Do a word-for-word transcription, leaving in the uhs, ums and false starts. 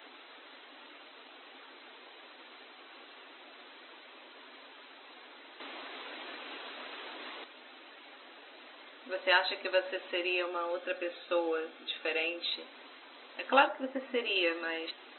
Você acha que você seria uma outra pessoa diferente? É claro que você seria, mas